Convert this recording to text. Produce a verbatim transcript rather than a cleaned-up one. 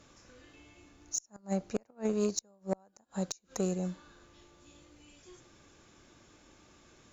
самое первое видео влада а четыре